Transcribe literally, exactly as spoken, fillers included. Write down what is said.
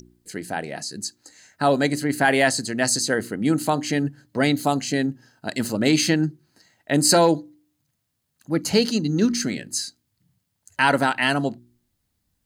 three fatty acids. How omega three fatty acids are necessary for immune function, brain function, uh, inflammation. And so we're taking the nutrients out of our animal